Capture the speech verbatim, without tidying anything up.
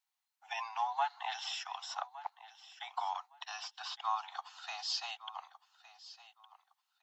When no one else shows up, we go tells the story of Faye Satan.